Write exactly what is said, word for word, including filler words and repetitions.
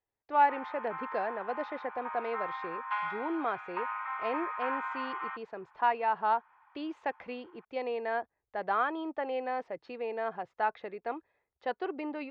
चत्वारिंशदधिक नवदशशतं तमे वर्षे जून् मासे एन् एन् सी इति संस्थायाः टी सख्री इत्यनेन तदानीन्तनेन सचिवेन हस्ताक्षरितं चतुर्बिन्दुयुक्तं